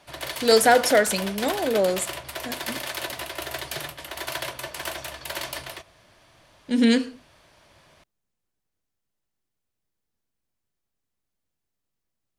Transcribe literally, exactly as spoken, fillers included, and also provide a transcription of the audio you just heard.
Los outsourcing, ¿no? Los... Ujú.